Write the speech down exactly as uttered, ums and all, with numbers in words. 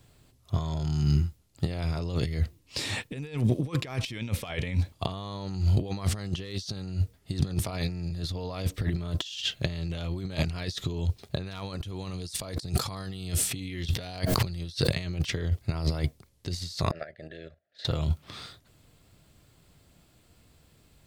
Um, yeah, I love it here. And then what got you into fighting? Um, well, my friend Jason, he's been fighting his whole life pretty much, and uh, we met in high school, and then I went to one of his fights in Kearney a few years back when he was an amateur, and I was like, this is something I can do. So